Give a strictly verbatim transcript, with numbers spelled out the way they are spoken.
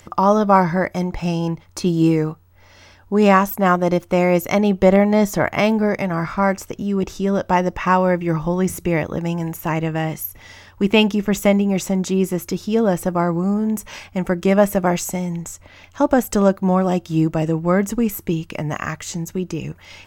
all of our hurt and pain to you. We ask now that if there is any bitterness or anger in our hearts, that you would heal it by the power of your Holy Spirit living inside of us. We thank you for sending your son Jesus to heal us of our wounds and forgive us of our sins. Help us to look more like you by the words we speak and the actions we do.